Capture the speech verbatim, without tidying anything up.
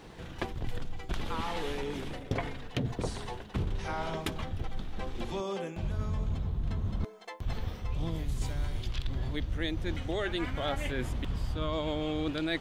We printed boarding passes, so the next